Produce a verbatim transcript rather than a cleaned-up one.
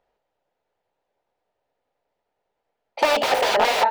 ठीक है सर।